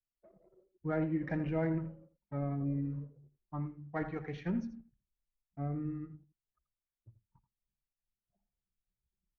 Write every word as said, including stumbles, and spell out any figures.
where you can join um, on quite occasions. Um,